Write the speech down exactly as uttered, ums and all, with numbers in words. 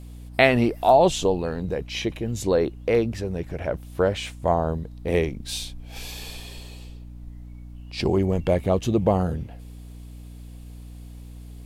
And he also learned that chickens lay eggs and they could have fresh farm eggs. Joey went back out to the barn.